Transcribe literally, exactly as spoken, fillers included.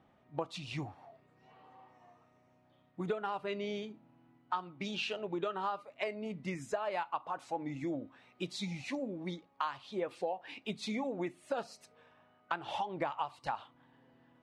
but you. We don't have any ambition. We don't have any desire apart from you. It's you we are here for. It's you we thirst and hunger after.